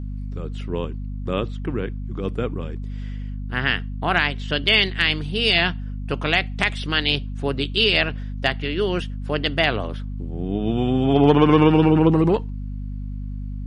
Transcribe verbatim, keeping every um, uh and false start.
That's right. That's correct. You got that right. Uh-huh. All right, so then I'm here to collect tax money for the ear that you use for the bellows.